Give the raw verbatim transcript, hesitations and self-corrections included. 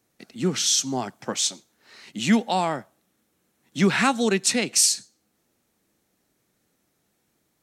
You're a smart person. You are, you have what it takes.